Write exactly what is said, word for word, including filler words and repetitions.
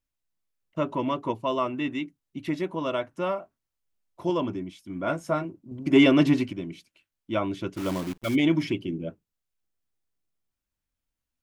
Taco mako falan dedik. İçecek olarak da kola mı demiştim ben. Sen bir de yanına caciki demiştik. Yanlış hatırlamadıysam. Menü bu şekilde.